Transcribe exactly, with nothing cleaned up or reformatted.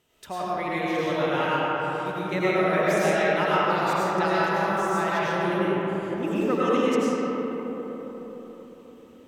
talk radio show about. You can get on our website, not oxford dot com slash unity. You can promote it.